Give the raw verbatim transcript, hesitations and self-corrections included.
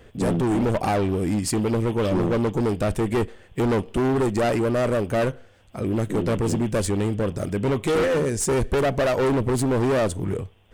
ya mm. tuvimos algo, y siempre nos recordamos mm. cuando comentaste que en octubre ya iban a arrancar algunas que mm. otras precipitaciones importantes. Pero ¿qué se espera para hoy, los próximos días, Julio?